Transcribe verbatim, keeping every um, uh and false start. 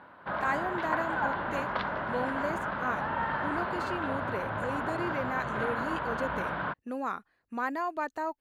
ᱛᱟᱭᱚᱢ ᱫᱟᱨᱟᱢ ᱚᱠᱛᱮ, ᱢᱚᱝᱜᱚᱞᱮᱥ ᱟᱨ ᱯᱩᱞᱚᱠᱮᱥᱤ ᱢᱩᱫᱽᱨᱮ ᱟᱹᱭᱫᱟᱹᱨᱤ ᱨᱮᱱᱟᱜ ᱞᱟᱹᱲᱦᱟᱹᱭ ᱚᱡᱮᱛᱮ ᱱᱚᱣᱟ ᱢᱟᱱᱟᱣ ᱵᱟᱛᱟᱣ